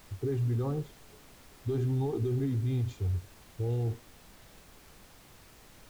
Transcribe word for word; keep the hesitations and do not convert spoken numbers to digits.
três bilhões. dois mil e vinte, com